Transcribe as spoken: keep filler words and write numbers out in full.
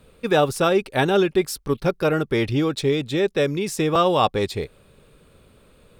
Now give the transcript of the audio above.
વ્યાવસાયિક એનાલિટિક્સ પૃથક્કરણ પેઢીઓ છે જે તેમની સેવાઓ આપે છે.